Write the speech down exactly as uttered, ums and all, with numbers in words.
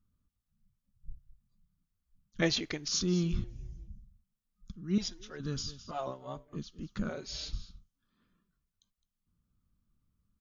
As you can see, the reason for this follow-up is because